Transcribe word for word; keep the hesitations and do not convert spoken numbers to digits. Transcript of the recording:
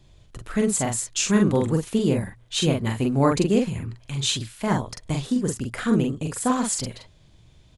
The princess trembled with fear. She had nothing more to give him, and she felt that he was becoming exhausted.